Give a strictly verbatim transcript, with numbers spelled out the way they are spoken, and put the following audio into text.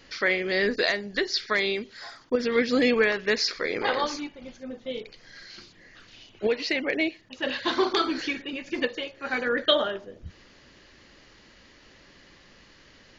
frame is, and this frame was originally where this frame how is. How long do you think it's going to take? What'd you say, Brittany? I said, how long do you think it's going to take for her to realize it?